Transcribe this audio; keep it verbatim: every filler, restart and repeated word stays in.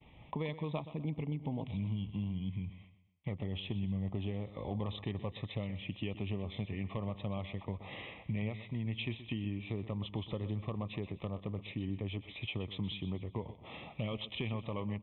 Takové jako zásadní první pomoc. Mm-hmm. Já tak ještě vnímám, jako, že obrovský dopad sociálních sítí a to, že vlastně ty informace máš jako nejasný, nečistý, že je tam spousta dezinformací a ty to na tebe cílí, takže prostě člověk se musí mít jako neodstřihnout, ale umět